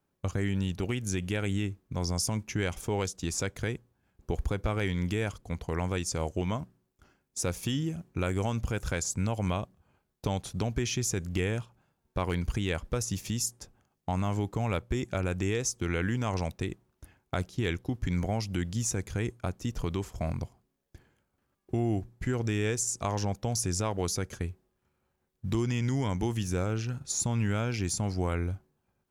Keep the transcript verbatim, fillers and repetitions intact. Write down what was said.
réunit druides et guerriers dans un sanctuaire forestier sacré pour préparer une guerre contre l'envahisseur romain, sa fille, la grande prêtresse Norma, tente d'empêcher cette guerre par une prière pacifiste en invoquant la paix à la déesse de la lune argentée, à qui elle coupe une branche de gui sacré à titre d'offrande. Ô pure déesse argentant ces arbres sacrés, donnez-nous un beau visage, sans nuages et sans voile.